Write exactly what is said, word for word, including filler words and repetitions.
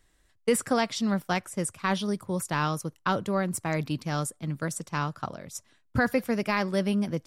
This collection reflects his casually cool styles with outdoor-inspired details and versatile colors. Perfect for the guy living the